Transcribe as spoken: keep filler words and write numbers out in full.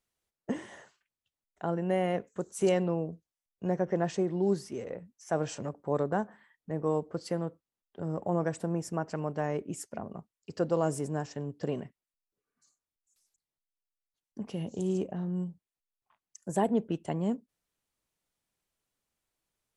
Ali ne po cijenu nekakve naše iluzije savršenog poroda, nego po cijenu uh, onoga što mi smatramo da je ispravno. I to dolazi iz naše nutrine. Ok, i um, zadnje pitanje